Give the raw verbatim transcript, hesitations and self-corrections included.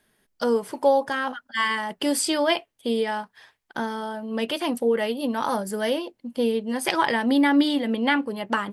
ở Fukuoka hoặc là Kyushu ấy thì ờ, ờ, mấy cái thành phố đấy thì nó ở dưới ấy, thì nó sẽ gọi là Minami là miền Nam của Nhật Bản.